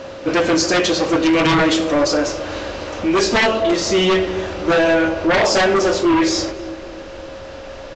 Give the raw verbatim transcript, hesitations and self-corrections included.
the different stages of the demodulation process. In this plot, you see the raw samples as we